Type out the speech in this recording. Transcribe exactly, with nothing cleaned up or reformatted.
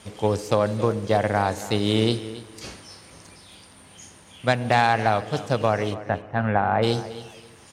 กุศลบุญญาราศีบรรดาเหล่าพุทธบริษัททั้งหลาย